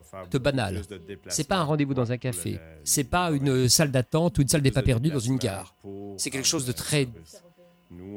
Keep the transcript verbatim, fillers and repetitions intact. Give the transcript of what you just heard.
de banal. C'est pas un rendez-vous dans un café. C'est pas une salle d'attente ou une salle des pas perdus dans une gare. C'est quelque chose de très